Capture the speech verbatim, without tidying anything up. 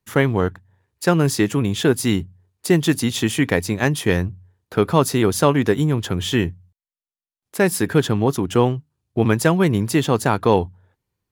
Framework 将能协助您设计、建制及持续改进安全、可靠且有效率的应用程式。在此课程模组中，我们将为您介绍架构、